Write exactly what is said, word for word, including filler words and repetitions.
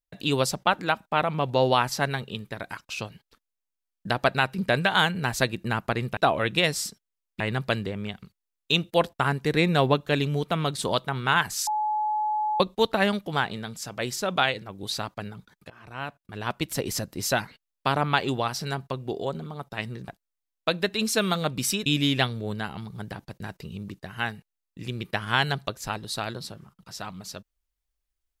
at iwas sa potluck para mabawasan ang interaction. Dapat nating tandaan, nasa gitna pa rin tayo or guest tayo ng pandemya. Importante rin na huwag kalimutan magsuot ng mask. Huwag po tayong kumain ng sabay-sabay, nag-usapan ng karat, malapit sa isa't isa para maiwasan ang pagbuo ng mga tayo nila. Pagdating sa mga bisita, pili lang muna ang mga dapat nating imbitahan. Limitahan ang pagsalo-salo sa mga kasama sa